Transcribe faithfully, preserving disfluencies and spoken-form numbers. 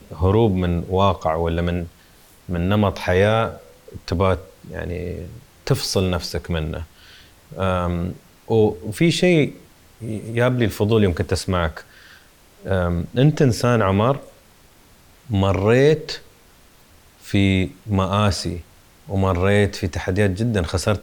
هروب من واقع ولا من من نمط حياة تبغى يعني تفصل نفسك منه. وفي شيء يابلي الفضول يمكن تسمعك. أنت إنسان عمر مريت في مآسي ومريت في تحديات جدا، خسرت